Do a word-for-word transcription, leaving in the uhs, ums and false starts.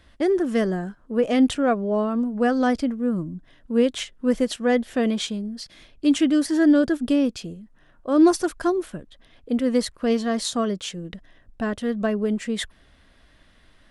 In the villa, we enter a warm, well-lighted room, which, with its red furnishings, introduces a note of gaiety, almost of comfort, into this quasi-solitude, battered by wintry...